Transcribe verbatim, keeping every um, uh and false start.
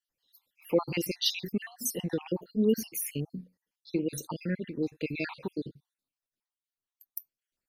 For his achievements in the local music scene, he was honored with the Yahoo!